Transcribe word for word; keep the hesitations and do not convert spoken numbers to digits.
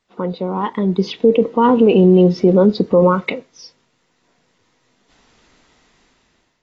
Punjera and distributed widely in New Zealand supermarkets.